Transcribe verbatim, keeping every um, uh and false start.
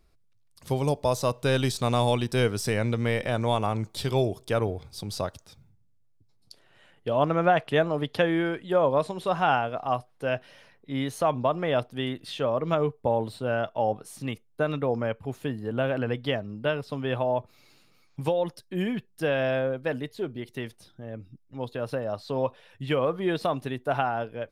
Får väl hoppas att eh, lyssnarna har lite överseende med en och annan kråka då, som sagt. Ja, nej men verkligen. Och vi kan ju göra som så här att eh, i samband med att vi kör de här uppehållsavsnitten då med profiler eller legender som vi har valt ut eh, väldigt subjektivt eh, måste jag säga, så gör vi ju samtidigt det här